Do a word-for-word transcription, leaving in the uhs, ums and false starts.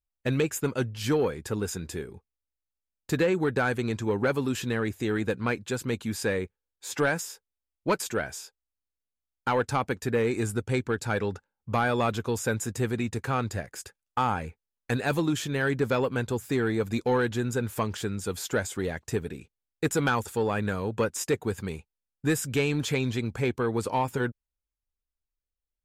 and makes them a joy to listen to. Today we're diving into a revolutionary theory that might just make you say, stress? What stress? Our topic today is the paper titled Biological Sensitivity to Context, I, an evolutionary developmental theory of the origins and functions of stress reactivity. It's a mouthful, I know, but stick with me. This game-changing paper was authored